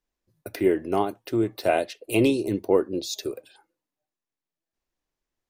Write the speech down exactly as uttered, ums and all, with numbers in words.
appeared not to attach any importance to it.